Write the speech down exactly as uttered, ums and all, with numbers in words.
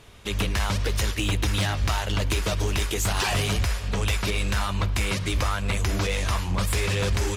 के नाम पे चलती है दुनिया, पार लगेगा भोले के सहारे। भोले के नाम के दीवाने हुए हम फिर भूत